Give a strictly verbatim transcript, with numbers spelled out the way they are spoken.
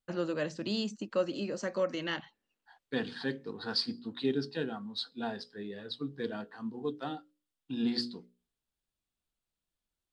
los lugares turísticos y, o sea, coordinar. Perfecto, o sea, si tú quieres que hagamos la despedida de soltera acá en Bogotá, listo.